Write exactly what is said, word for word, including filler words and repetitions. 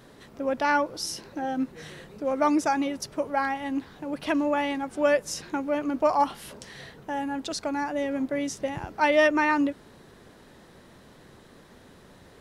There were doubts, um, there were wrongs that I needed to put right, and we came away and I've worked, I've worked my butt off, and I've just gone out there and breezed it. I hurt my hand.